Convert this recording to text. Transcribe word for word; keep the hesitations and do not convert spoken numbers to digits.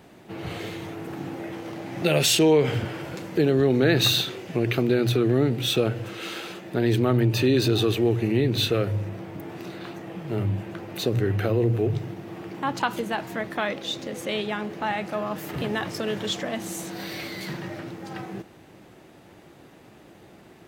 that I saw in a real mess when I come down to the room. So, and his mum in tears as I was walking in. So, um, it's not very palatable. How tough is that for a coach to see a young player go off in that sort of distress?